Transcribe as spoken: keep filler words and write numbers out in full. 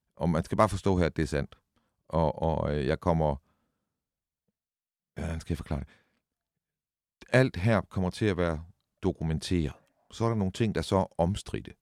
Og man skal bare forstå her, at det er sandt. Og, og jeg kommer... Ja, skal jeg forklare det? Alt her kommer til at være dokumenteret. Så er der nogle ting, der så er omstridte.